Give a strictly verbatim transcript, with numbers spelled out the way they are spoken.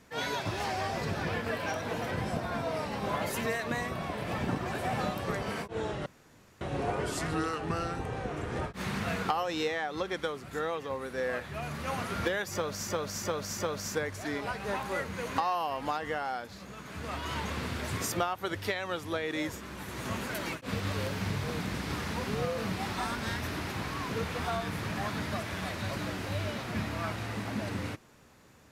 See that, man? See that, man? Oh yeah, look at those girls over there. They're so, so, so, so sexy. Oh my gosh. Smile for the cameras, ladies.